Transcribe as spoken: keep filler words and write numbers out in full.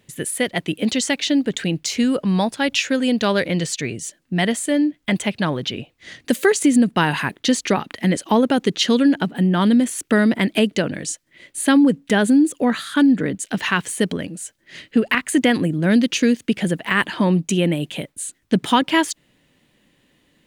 that sit at the intersection between two multi-trillion dollar industries, medicine and technology. The first season of Biohack just dropped, and it's all about the children of anonymous sperm and egg donors, some with dozens or hundreds of half-siblings, who accidentally learned the truth because of at-home D N A kits. The podcast